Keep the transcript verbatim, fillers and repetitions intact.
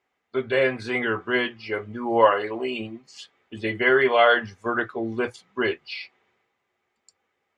The Danziger Bridge of New Orleans is a very large vertical lift bridge.